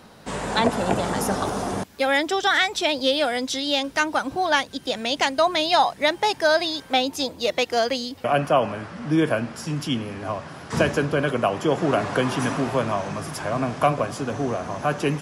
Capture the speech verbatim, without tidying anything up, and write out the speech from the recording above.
安全一点还是好。有人注重安全，也有人直言钢管护栏一点美感都没有，人被隔离，美景也被隔离。按照我们日月潭新纪年哈，在针对那个老旧护栏更新的部分哈，我们是采用那种钢管式的护栏哈，它坚